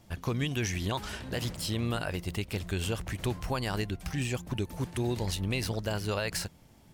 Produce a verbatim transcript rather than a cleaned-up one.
La commune de Juillan, la victime avait été quelques heures plus tôt poignardée de plusieurs coups de couteau dans une maison d'Azerex.